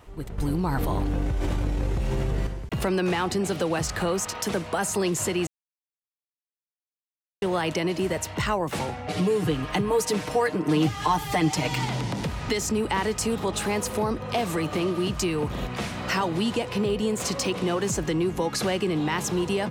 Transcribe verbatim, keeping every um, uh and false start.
with Blue Marvel. From the mountains of the West Coast to the bustling cities, identity that's powerful, moving, and most importantly, authentic. This new attitude will transform everything we do. How we get Canadians to take notice of the new Volkswagen in mass media